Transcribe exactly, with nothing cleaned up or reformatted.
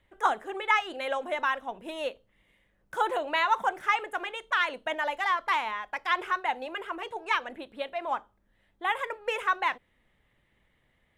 เกิดขึ้นไม่ได้อีกในโรงพยาบาลของพี่คือถึงแม้ว่าคนไข้มันจะไม่ได้ตายหรือเป็นอะไรก็แล้วแต่แต่การทำแบบนี้มันทำให้ทุกอย่างมันผิดเพี้ยนไปหมดแล้วถ้าบีทำแบบ